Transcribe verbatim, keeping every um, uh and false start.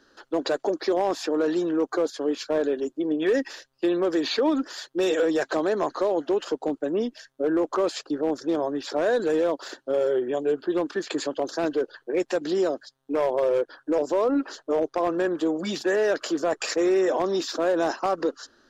Donc la concurrence sur la ligne low cost sur Israël, elle est diminuée. C'est une mauvaise chose, mais euh, il y a quand même encore d'autres compagnies euh, low cost qui vont venir en Israël. D'ailleurs, euh, il y en a de plus en plus qui sont en train de rétablir leur euh, leur vol. Euh, on parle même de Wizz Air qui va créer en Israël un hub